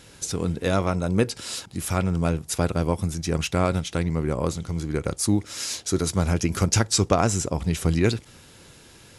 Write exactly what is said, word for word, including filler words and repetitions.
und er waren dann mit. Die fahren dann mal zwei, drei Wochen, sind die am Start, dann steigen die mal wieder aus und kommen sie wieder dazu, sodass man halt den Kontakt zur Basis auch nicht verliert.